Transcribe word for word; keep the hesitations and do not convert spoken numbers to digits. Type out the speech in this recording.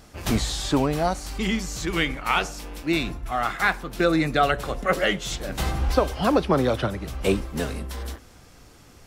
He's suing us? He's suing us? We are a half a billion dollar corporation. So how much money y'all trying to get? Eight million.